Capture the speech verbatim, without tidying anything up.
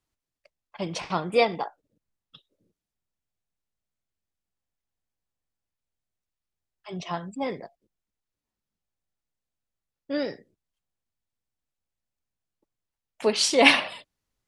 很常见的。很常见的。嗯，不是。